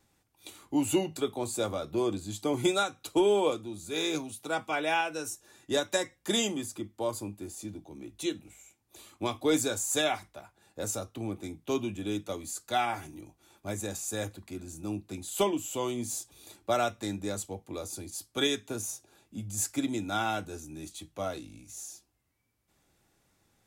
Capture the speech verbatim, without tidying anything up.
Os ultraconservadores estão rindo à toa dos erros, trapalhadas e até crimes que possam ter sido cometidos. Uma coisa é certa, essa turma tem todo o direito ao escárnio, mas é certo que eles não têm soluções para atender as populações pretas e discriminadas neste país.